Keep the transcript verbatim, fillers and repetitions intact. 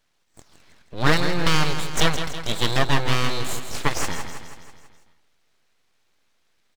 One man's joke is another man's